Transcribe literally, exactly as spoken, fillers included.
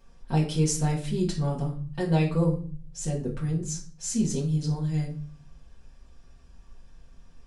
'I kiss thy feet, mother, and I go,' said the prince, seizing his own hand.